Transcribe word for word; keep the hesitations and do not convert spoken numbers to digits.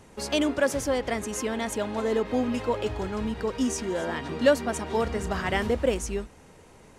En un proceso de transición hacia un modelo público, económico y ciudadano, los pasaportes bajarán de precio